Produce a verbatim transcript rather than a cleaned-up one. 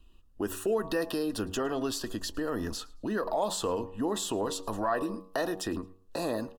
With four decades of journalistic experience, we are also your source of writing, editing, and